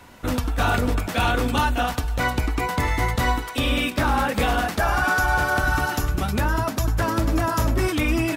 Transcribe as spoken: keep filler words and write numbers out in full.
Karu-karumada, ikargada, mga butang na bilin.